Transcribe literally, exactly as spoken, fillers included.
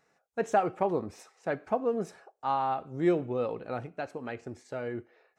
Let's start with problems. So problems are real world, and I think that's what makes them so